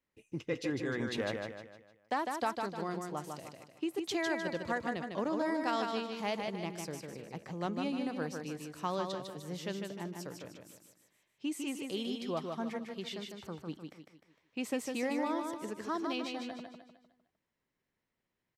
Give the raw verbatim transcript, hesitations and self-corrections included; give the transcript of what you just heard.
Get your hearing checked. That's Doctor Lawrence Lustig. He's the chair of the Department of Otolaryngology, Head and Neck Surgery at Columbia University's College of Physicians and Surgeons. He sees eighty to one hundred patients per week. He says hearing loss is a combination of